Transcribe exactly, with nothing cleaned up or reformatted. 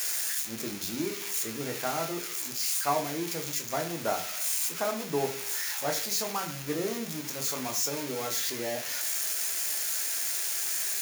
Entendi, peguei o recado, calma aí que a gente vai mudar. O cara mudou. Eu acho que isso é uma grande transformação, eu acho que é